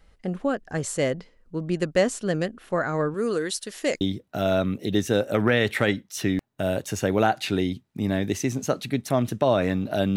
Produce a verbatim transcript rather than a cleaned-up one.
And what, I said, will be the best limit for our rulers to fix? Um, it is a, a rare trait to uh, to say, well, actually, you know, this isn't such a good time to buy, and and